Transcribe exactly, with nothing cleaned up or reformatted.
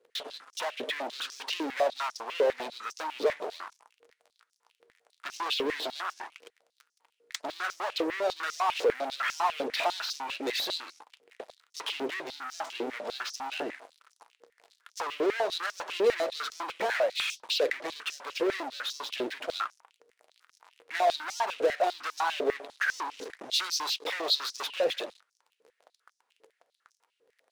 Chapter two, verse fourteen, God not to live into the things of the world. That's not the reason why. No matter what the world may offer, no matter how enticing it may seem, it can give you nothing of lasting value. For the world's everything in it is going to perish. Second Peter chapter three, verses ten to twelve. Now, in light of that undeniable truth, Jesus poses this question.